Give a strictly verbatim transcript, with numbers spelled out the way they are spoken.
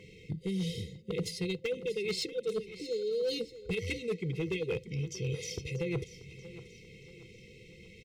세상에 땡바닥에 심어져서 배 패는 느낌이 들더라고요. 배닥에